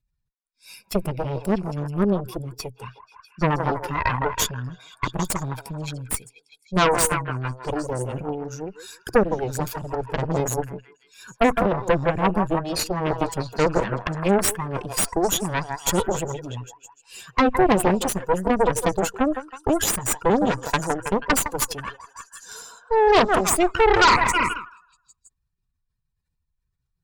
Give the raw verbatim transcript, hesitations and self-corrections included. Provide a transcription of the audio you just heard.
Teta Gréta bola maminkina teta. Bola veľká a hlučná a pracovala v knižnici. Na ústach mala pridole rúžu, ktorú ju zafarbil pravdou zubu. Okrem toho rada vymýšľala deťom program a neustále ich skúšala, čo už vedia. Aj teraz, len čo sa pozdravila s tetuškom, už sa sklonila k fazolke a spustila. No ty si krásna!